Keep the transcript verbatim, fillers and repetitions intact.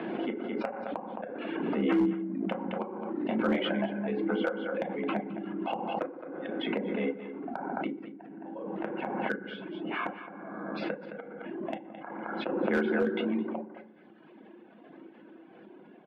keep, keeps up the information that is preserved so that we can pull it to get a deep envelope that captures half sets of. So here's the routine.